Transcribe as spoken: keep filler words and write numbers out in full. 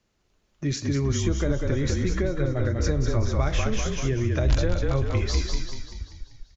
Distribució característica de magatzems als baixos i habitatge al pis.